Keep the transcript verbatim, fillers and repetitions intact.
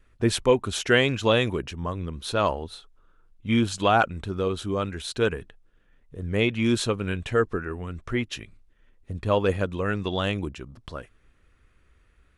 They spoke a strange language among themselves, used Latin to those who understood it, and made use of an interpreter when preaching, until they had learned the language of the place.